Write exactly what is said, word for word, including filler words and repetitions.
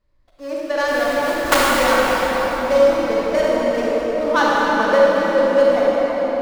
ਇਸ ਤਰ੍ਹਾਂ ਦੇ ਤੁਹਾਡੀ ਮਦਦ ਦੀ ਜ਼ਰੂਰਤ ਹੈ।